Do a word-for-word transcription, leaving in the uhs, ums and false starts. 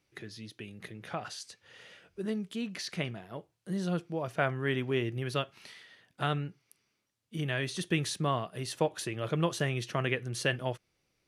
because he's been concussed. But then Giggs came out, and this is what I found really weird. And he was like, um, you know, he's just being smart. He's foxing. Like, I'm not saying he's trying to get them sent off